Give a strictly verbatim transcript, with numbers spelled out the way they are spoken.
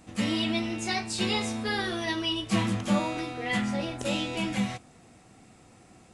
Didn't even touch his food. I mean, he turned photographs. So you take